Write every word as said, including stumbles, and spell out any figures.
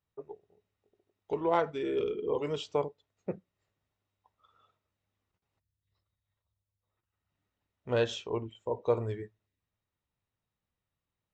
كل واحد يورينا شطارته. ماشي، قول فكرني بيه.